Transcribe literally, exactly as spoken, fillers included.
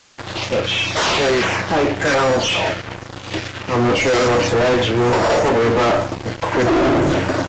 Such very eight pounds. I'm not sure how much the eggs were, probably about a quid.